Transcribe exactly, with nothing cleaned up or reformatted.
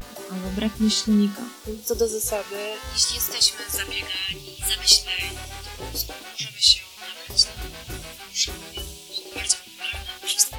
albo brak myślnika. Co do zasady, jeśli jesteśmy zabiegani i zamyśleni, to po prostu możemy się nabrać na fałszywą wiadomość. Bardzo popularne, wszystko